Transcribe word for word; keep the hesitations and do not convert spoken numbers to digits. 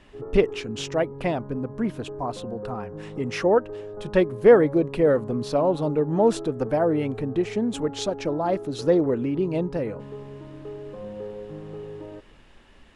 pitch and strike camp in the briefest possible time. In short, to take very good care of themselves under most of the varying conditions which such a life as they were leading entailed.